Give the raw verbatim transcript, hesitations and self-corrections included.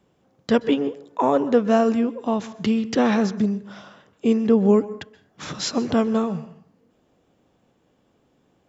Tapping on the value of data has been in the works for some time now.